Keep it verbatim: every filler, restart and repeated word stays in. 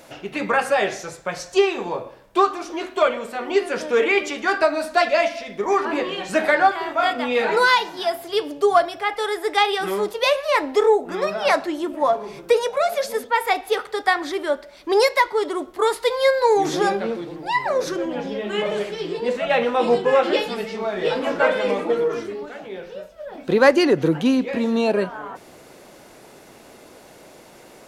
и ты бросаешься спасти его, тут уж никто не усомнится, что речь идет о настоящей дружбе, закаленной в огне. Ну а если в доме, который загорелся, ну? у тебя нет друга, ну, ну нету его, ты не бросишься спасать тех, кто там живет? Мне такой друг просто не нужен. Не нужен мне. Если я не могу положиться на человека, я так не могу дружить. Конечно. Приводили другие примеры.